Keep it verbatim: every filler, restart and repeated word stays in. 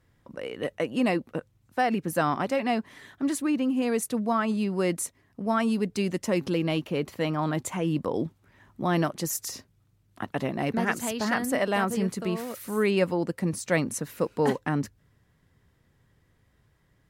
you know, fairly bizarre. I don't know. I'm just reading here as to why you would why you would do the totally naked thing on a table. Why not just, I, I don't know, perhaps Meditation, perhaps it allows him to thoughts. be free of all the constraints of football and